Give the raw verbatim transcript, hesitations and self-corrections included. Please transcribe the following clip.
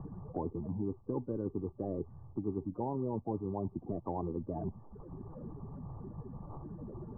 Poison, and he was still bitter to this day, because if you go on Wheel of Fortune once, you can't go on it again.